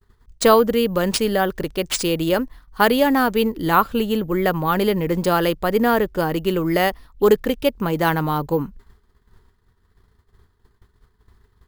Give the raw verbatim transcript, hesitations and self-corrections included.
Chaudhary Bansi Lal cricket stadium ஹரியானாவின் லாஹ்லியில் உள்ள மாநில நெடுஞ்சாலை பதினாறுக்கு அருகிலுள்ள ஒரு கிரிக்கெட் மைதானமாகும்.